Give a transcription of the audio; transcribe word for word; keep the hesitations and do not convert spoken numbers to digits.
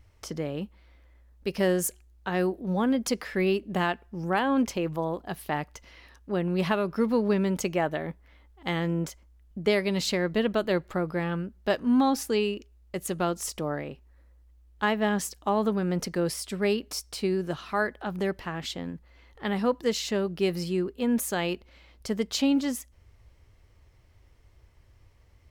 today because I wanted to create that round table effect when we have a group of women together and they're going to share a bit about their program, but mostly it's about story. I've asked all the women to go straight to the heart of their passion, and I hope this show gives you insight to the changes